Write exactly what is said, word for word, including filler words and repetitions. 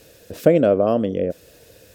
fin novembre, il y a